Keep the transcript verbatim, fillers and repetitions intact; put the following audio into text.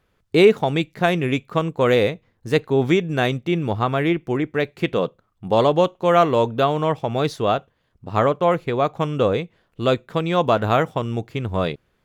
এই সমীক্ষাই নিৰীক্ষণ কৰে যে ক'ভিড নাইনটিন মহামাৰীৰ পৰিপ্ৰেক্ষিতত বলৱৎ কৰা লকডাউনৰ সময়ছোৱাত ভাৰতৰ সেৱা খণ্ডই লক্ষণীয় বাধাৰ সন্মুখীন হয়।